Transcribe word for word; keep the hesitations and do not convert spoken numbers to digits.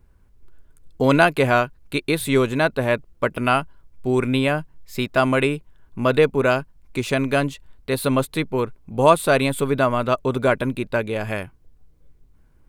ਉਨ੍ਹਾਂ ਕਿਹਾ ਕਿ ਇਸ ਯੋਜਨਾ ਤਹਿਤ ਪਟਨਾ, ਪੂਰਨੀਆ, ਸੀਤਾਮੜ੍ਹੀ, ਮਧੇਪੁਰਾ, ਕਿਸ਼ਨਗੰਜ ਤੇ ਸਮੱਸਤੀਪੁਰ ਬਹੁਤ ਸਾਰੀਆਂ ਸੁਵਿਧਾਵਾਂ ਦਾ ਉਦਘਾਟਨ ਕੀਤਾ ਗਿਆ ਹੈ।